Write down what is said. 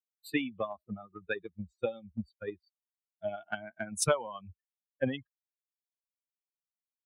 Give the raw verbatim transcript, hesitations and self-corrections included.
see vast amounts of data from CERN, from space, uh, and, and so on. And